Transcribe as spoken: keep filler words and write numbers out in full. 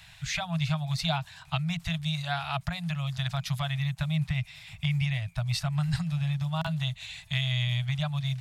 riusciamo, diciamo così, a, a mettervi a, a prenderlo e te le faccio fare direttamente in diretta. Mi sta mandando delle domande, eh, vediamo dei